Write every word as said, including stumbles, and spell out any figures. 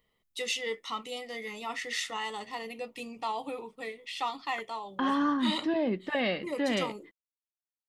就是旁边的人要是摔了，他的那个冰刀会不会伤害到我？啊，对对你有这对，种